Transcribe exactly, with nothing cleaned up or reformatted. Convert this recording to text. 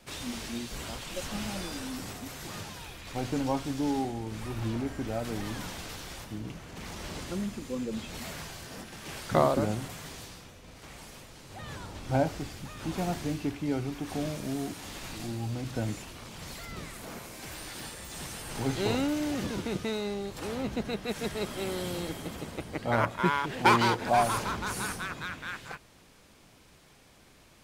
Vai ter o negócio do, do healer, cuidado aí. Sim. Realmente bom da bicha. Cara. O resto fica na frente aqui, ó, junto com o, o main tank. Ah, o,